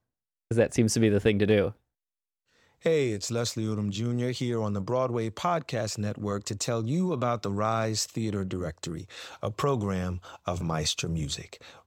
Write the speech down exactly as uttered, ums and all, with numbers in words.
because that seems to be the thing to do. Hey, it's Leslie Odom Junior here on the Broadway Podcast Network to tell you about the Rise Theater Directory, a program of Maestro Music.